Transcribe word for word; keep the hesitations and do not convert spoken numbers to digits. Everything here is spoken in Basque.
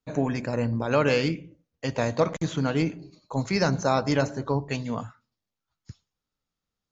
publikoaren baloreei eta etorkizunari konfidantza adierazteko keinua.